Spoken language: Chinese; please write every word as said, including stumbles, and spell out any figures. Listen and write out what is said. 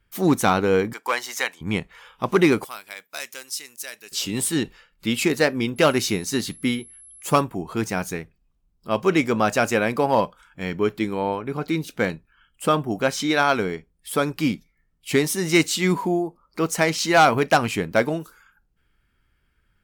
复杂的一个关系在里面啊，不能够看开。拜登现在的情势的确在民调的显示是比川普好加多啊，不能够嘛，真侪人讲哦，诶，不一定哦。你看顶一遍川普跟希拉蕊选举，全世界几乎都猜希拉蕊会当选，但讲